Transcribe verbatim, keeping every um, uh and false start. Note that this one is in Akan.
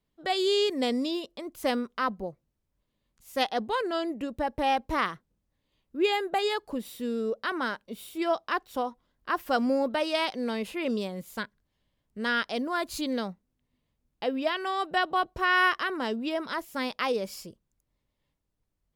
bɛyi n'ani ntɛm abɔ. Sɛ ɛbɔ nnɔndu pɛpɛɛpɛ a, wiem bɛyɛ kusuu ama nsuo atɔ afa mu bɛyɛ nnɔnhwere mmiɛnsa. Na ɛno akyi no, awia no bɛbɔ paa ama wiem asan ayɛ hye.